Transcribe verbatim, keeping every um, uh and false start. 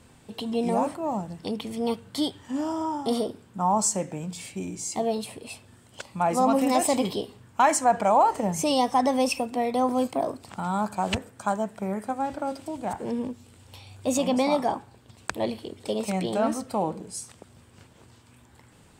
Aqui de novo. E agora? Tem que vir aqui. Errei. Nossa, é bem difícil. É bem difícil. Mais uma tentativa. Vamos nessa daqui. Ah, você vai pra outra? Sim, a cada vez que eu perder, eu vou ir pra outra. Ah, cada, cada perca vai pra outro lugar. Uhum. Esse aqui Vamos é bem lá. legal. Olha aqui, tem espinhos. Tentando todas.